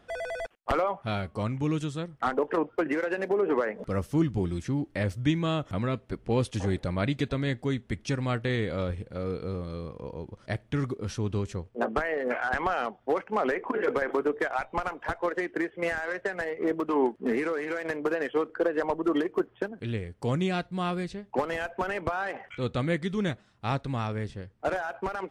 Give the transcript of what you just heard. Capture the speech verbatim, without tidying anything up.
Hello, હા કોણ બોલો છો સર? હા ડોક્ટર ઉત્પલ જીવરાજાની બોલું છું ભાઈ. પ્રફુલ બોલું છું. એફબી માં હમણાં પોસ્ટ જોઈ તમારી કે તમે કોઈ પિક્ચર માટે એક્ટર શોધો છો. ભાઈ એમાં પોસ્ટમાં લખ્યું છે ભાઈ બધું કે આત્મારામ ઠાકોર છે ત્રીસમી આવે છે ને એ બધું હીરો હિરોઈન બધાની શોધ કરે છે, એમાં બધું લખ્યું જ છે ને. એટલે કોની આત્મા આવે છે? કોની આત્મા નહીં ભાઈ, તો તમે કીધું ને આત્મા આવે છે. અરે આત્મારામ